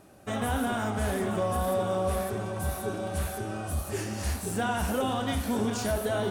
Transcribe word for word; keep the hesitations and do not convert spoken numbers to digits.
زهرانی کوچه